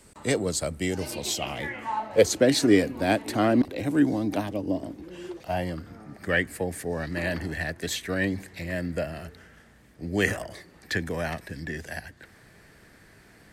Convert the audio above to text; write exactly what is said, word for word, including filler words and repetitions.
It was a beautiful sight, especially at that time. Everyone got along. I am grateful for a man who had the strength and the will to go out and do that.